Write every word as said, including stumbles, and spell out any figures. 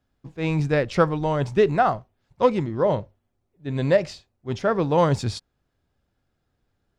things that Trevor Lawrence did. Now, don't get me wrong. In the next, when Trevor Lawrence is